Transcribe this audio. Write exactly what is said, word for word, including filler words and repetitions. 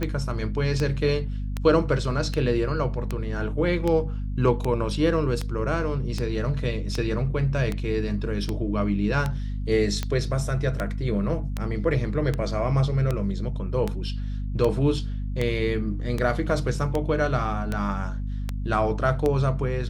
también puede ser que fueron personas que le dieron la oportunidad al juego, lo conocieron, lo exploraron y se dieron, que, se dieron cuenta de que dentro de su jugabilidad es pues bastante atractivo, ¿no? A mí, por ejemplo, me pasaba más o menos lo mismo con Dofus. Dofus eh, en gráficas pues tampoco era la, la, la otra cosa pues